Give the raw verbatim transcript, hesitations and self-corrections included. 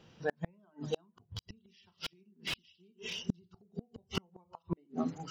vous avez un lien pour télécharger le fichier. Il est trop gros pour que j'envoie par mail. Donc,